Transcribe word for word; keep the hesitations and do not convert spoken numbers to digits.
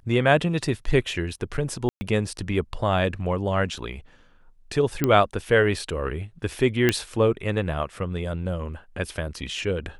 the imaginative pictures, the principle begins to be applied more largely, till throughout the fairy story, the figures float in and out from the unknown, as fancies should.